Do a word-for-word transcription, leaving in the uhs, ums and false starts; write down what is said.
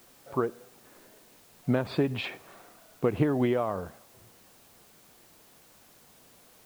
separate message, but here we are.